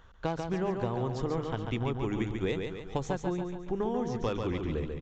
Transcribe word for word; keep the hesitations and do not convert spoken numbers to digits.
কাশ্মীৰৰ গাঁও অঞ্চলৰ শান্তিময় পৰিৱেশটোৱে সঁচাকৈ পুনৰ জীপাল কৰি তোলে।